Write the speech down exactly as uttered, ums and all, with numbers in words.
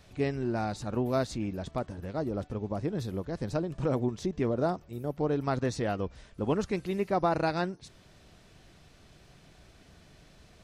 que en las arrugas y las patas de gallo. Las preocupaciones es lo que hacen, salen por algún sitio, ¿verdad? Y no por el más deseado. Lo bueno es que en Clínica Barragán